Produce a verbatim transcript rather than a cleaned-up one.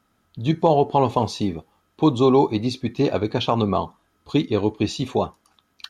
Dupont reprend l'offensive, Pozzolo est disputé avec acharnement, pris et repris six fois.